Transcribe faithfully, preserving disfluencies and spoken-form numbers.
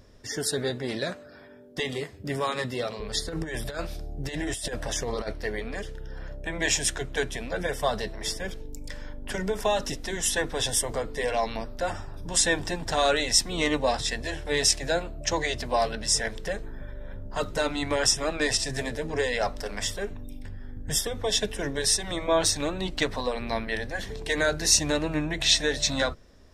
Şu sebebiyle deli, divane diye anılmıştır. Bu yüzden Deli Hüseyin Paşa olarak da bilinir. bin beş yüz kırk dört yılında vefat etmiştir. Türbe Fatih'te Hüseyin Paşa sokakta yer almakta. Bu semtin tarihi ismi Yenibahçe'dir ve eskiden çok itibarlı bir semtti. Hatta Mimar Sinan Mescidini de buraya yaptırmıştır. Hüseyin Paşa Türbesi Mimar Sinan'ın ilk yapılarından biridir. Genelde Sinan'ın ünlü kişiler için yaptığı